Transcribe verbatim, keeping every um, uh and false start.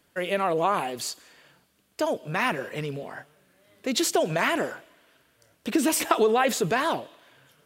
in our lives don't matter anymore. They just don't matter because that's not what life's about.